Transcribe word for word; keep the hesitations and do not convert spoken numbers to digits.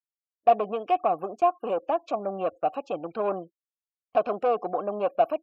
đạt được những kết quả vững chắc về hợp tác trong nông nghiệp và phát triển nông thôn. Theo thống kê của Bộ Nông nghiệp và Phát